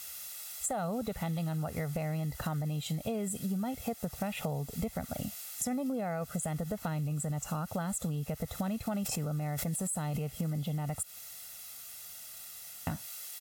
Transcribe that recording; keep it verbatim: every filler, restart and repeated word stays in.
So, depending on what your variant combination is, you might hit the threshold differently. Cerny Guerrero presented the findings in a talk last week at the twenty twenty-two American Society of Human Genetics